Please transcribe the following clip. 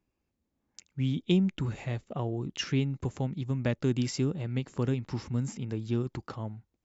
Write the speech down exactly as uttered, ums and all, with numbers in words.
We aim to have our train perform even better this year and make further improvements in the year to come